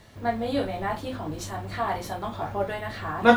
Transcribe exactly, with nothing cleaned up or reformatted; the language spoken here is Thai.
มันไม่อยู่ในหน้าที่ของดิฉันค่ะดิฉันต้องขอโทษด้วยนะคะมัน